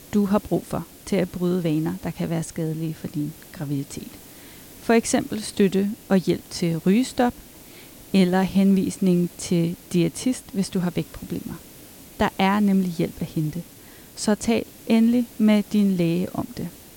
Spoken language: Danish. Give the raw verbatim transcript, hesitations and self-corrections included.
du har brug for til at bryde vaner, der kan være skadelige for din graviditet. For eksempel støtte og hjælp til rygestop, eller henvisning til diætist, hvis du har vægtproblemer. Der er nemlig hjælp at hente, så tal endelig med din læge om det.